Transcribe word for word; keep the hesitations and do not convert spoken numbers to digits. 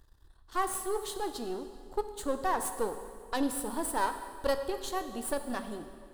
हा सूक्ष्म जीव खूप छोटा असतो आणि सहसा प्रत्यक्षात दिसत नाही.